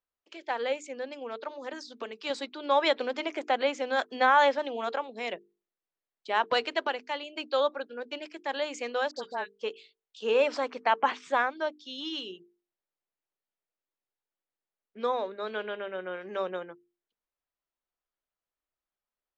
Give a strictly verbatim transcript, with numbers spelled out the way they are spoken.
Que estarle diciendo a ninguna otra mujer, se supone que yo soy tu novia, tú no tienes que estarle diciendo na- nada de eso a ninguna otra mujer. Ya, puede que te parezca linda y todo, pero tú no tienes que estarle diciendo eso. O sea, ¿qué, qué? O sea, ¿qué está pasando aquí? No, no, no, no, no, no, no, no, no, no.